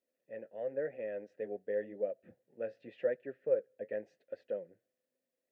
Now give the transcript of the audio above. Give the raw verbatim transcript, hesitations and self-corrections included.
and on their hands they will bear you up, lest you strike your foot against a stone.